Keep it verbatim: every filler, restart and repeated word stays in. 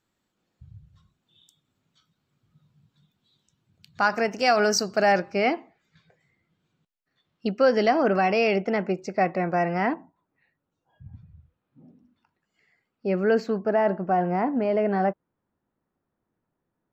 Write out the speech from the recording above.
பார்க்குறதுக்கே அவ்வளோ சூப்பராக இருக்குது. இப்போ இதில் ஒரு வடையை எடுத்து நான் பிச்சு காட்டுறேன் பாருங்கள். எவ்வளோ சூப்பராக இருக்குது பாருங்கள். மேலே நல்லா